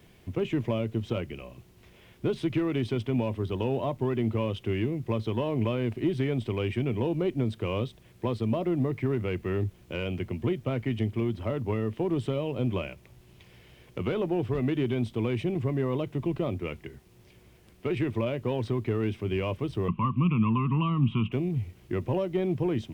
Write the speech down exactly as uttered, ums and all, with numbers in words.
Fisher Flack of Saginaw. This security system offers a low operating cost to you, plus a long life, easy installation, and low maintenance cost, plus a modern mercury vapor, and the complete package includes hardware, photocell, and lamp. Available for immediate installation from your electrical contractor. Fisher Flack also carries for the office or apartment an alert alarm system, your plug-in policeman.